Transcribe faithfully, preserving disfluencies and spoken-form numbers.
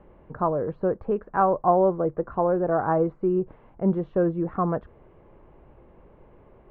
colors. So it takes out all of like the color that our eyes see and just shows you how much